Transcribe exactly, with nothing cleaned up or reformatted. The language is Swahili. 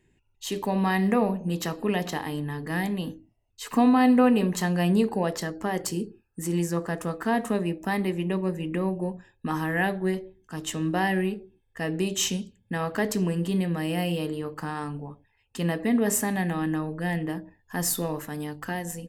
Shikomando ni chakula cha aina gani? Shikomando ni mchanganyiko wa chapati zilizokatwa katwa vipande vidogo vidogo, maharagwe, kachumbari, kabichi na wakati mwingine mayai yaliyokaangwa. Kinapendwa sana na Wana-Uganda, haswa wafanyakazi.